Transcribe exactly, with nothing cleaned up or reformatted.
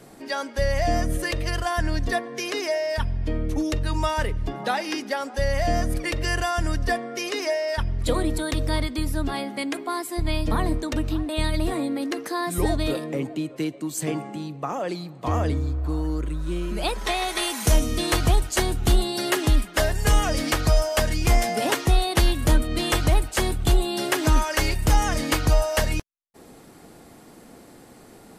ਜਾਂਦੇ ਸਿਖਰਾਂ ਨੂੰ ਜੱਟੀਏ ਫੂਕ ਮਾਰੇ ਡਾਈ ਜਾਂਦੇ ਸਿਖਰਾਂ ਨੂੰ ਜੱਟੀਏ ਚੋਰੀ ਚੋਰੀ ਕਰਦੀ ਜ਼ਮਾਇਲ ਤੈਨੂੰ ਪਾਸ ਵੇ ਵਾਲਾ ਤੂੰ ਬਠਿੰਡੇ ਵਾਲੇ ਆਏ ਮੈਨੂੰ ਖਾਸ ਵੇ ਐਂਟੀ ਤੇ ਤੂੰ ਸੈਂਟੀ ਬਾਲੀ ਬਾਲੀ ਕੋਰੀਏ ਵੇ ਤੇਰੀ ਗੱਡੀ ਵਿੱਚ ਕੀ ਨਾਲੀ ਕੋਰੀਏ ਵੇ ਤੇਰੀ ਡੱਬੀ ਵਿੱਚ ਕੀ ਕਾਲੀ ਕਾਲੀ ਕੋਰੀ